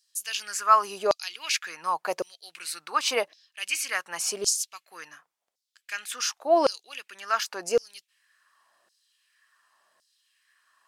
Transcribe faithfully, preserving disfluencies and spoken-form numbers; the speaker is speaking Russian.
Даже называл ее Алешкой, но к этому образу дочери родители относились спокойно. К концу школы Оля поняла, что дело не